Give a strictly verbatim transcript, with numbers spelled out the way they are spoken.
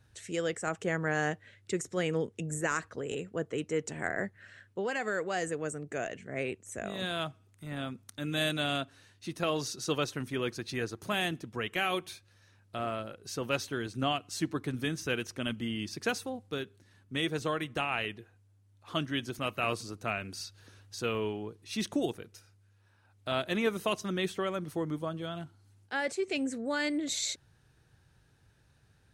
Felix off camera to explain exactly what they did to her. But whatever it was, it wasn't good, right? So yeah, yeah. And then uh, she tells Sylvester and Felix that she has a plan to break out. Uh, Sylvester is not super convinced that it's going to be successful, but Maeve has already died hundreds, if not thousands of times. So she's cool with it. Uh, any other thoughts on the Maeve storyline before we move on, Joanna? Uh, two things. One, sh-